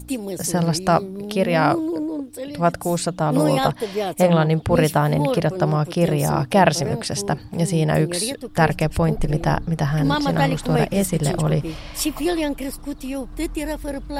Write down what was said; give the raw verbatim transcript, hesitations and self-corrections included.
sellaista kirjaa tuhatkuusisataaluvulta Englannin puritaanin kirjoittamaa kirjaa kärsimyksestä. Ja siinä yksi tärkeä pointti, mitä, mitä hän siinä halusi tuoda esille, oli